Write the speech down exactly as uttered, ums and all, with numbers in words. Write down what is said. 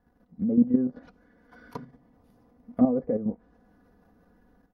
mages. Oh, this guy's